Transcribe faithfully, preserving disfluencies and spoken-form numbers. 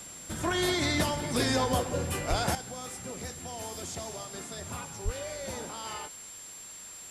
Free on the hour. I was to hit for the show. I may say hot rain, hot.